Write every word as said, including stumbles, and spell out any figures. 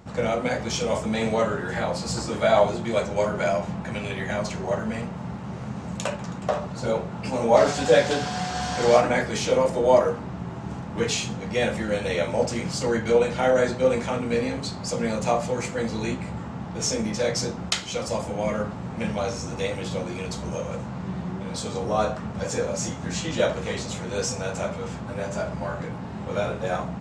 It's going to automatically shut off the main water at your house. This is the valve. This would be like the water valve coming into your house, your water main. So when water's detected, it will automatically shut off the water, which, again, if you're in a, a multi-story building, high-rise building, condominiums, somebody on the top floor springs a leak, this thing detects it, shuts off the water, minimizes the damage to all the units below it. And so there's a lot, I'd say, I see, there's huge applications for this in that type of, in that type of market, without a doubt.